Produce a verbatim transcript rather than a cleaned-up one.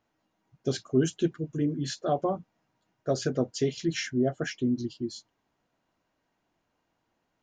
Das größte Problem ist aber, dass er tatsächlich schwer verständlich ist.